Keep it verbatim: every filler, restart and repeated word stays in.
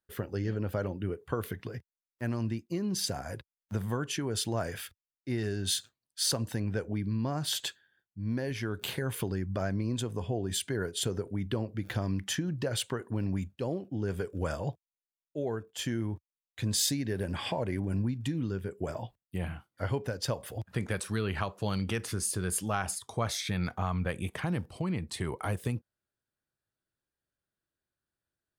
differently, even if I don't do it perfectly. And on the inside, the virtuous life is something that we must measure carefully by means of the Holy Spirit so that we don't become too desperate when we don't live it well, or too conceited and haughty when we do live it well. Yeah. I hope that's helpful. I think that's really helpful and gets us to this last question um, that you kind of pointed to. I think